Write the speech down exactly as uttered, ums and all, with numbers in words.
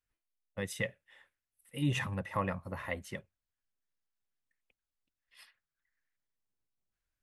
而且非常的漂亮，它的海景。